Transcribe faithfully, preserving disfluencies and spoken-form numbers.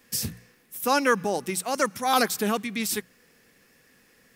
Thunderbolt, these other products to help you be successful.